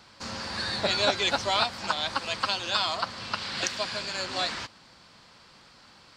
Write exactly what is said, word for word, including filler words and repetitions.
And then I get a craft knife and I cut it out. It's like I'm gonna like